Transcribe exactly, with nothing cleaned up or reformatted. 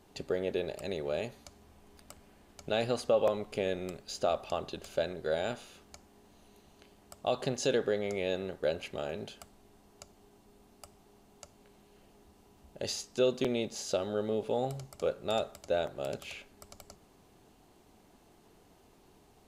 to bring it in anyway. Nihil Spellbomb can stop Haunted Fengraf. I'll consider bringing in Wrenchmind. I still do need some removal, but not that much.